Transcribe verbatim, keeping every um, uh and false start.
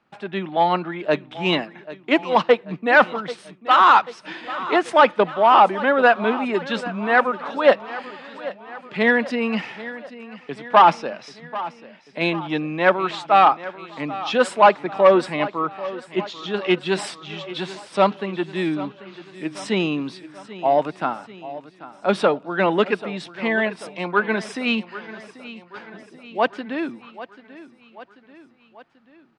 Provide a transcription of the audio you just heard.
to do laundry again. It like never stops. It's like The Blob. You remember that movie? It just never quit. Parenting is a process, and you never stop. And just like the clothes hamper, it's just it just just something to do, it seems, all the time. Oh, so we're going to look at these parents, and we're going to see what to do. What to do. What to do. What to do.